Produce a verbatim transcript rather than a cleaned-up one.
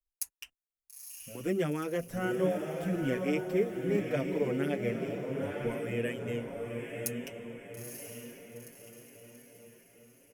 Muthenya wa gatano kiumia gĩkĩ nĩngakorwo na ageni kwa wĩra-inĩ.